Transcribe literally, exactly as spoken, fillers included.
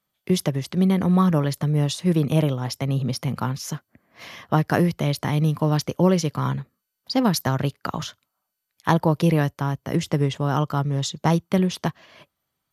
Ystävystyminen on mahdollista myös hyvin erilaisten ihmisten kanssa. Vaikka yhteistä ei niin kovasti olisikaan, se vasta on rikkaus. L K kirjoittaa, että ystävyys voi alkaa myös väittelystä,